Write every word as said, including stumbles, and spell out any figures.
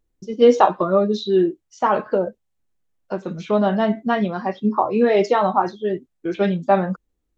这些小朋友就是下了课，呃，怎么说呢？那那你们还挺好，因为这样的话，就是比如说你们在门口